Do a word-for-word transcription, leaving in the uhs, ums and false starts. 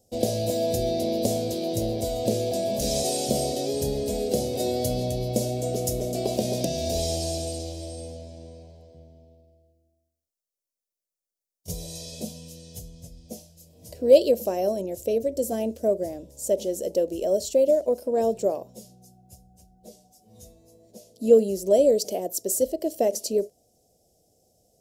Create your file in your favorite design program, such as Adobe Illustrator or CorelDRAW. You'll use layers to add specific effects to your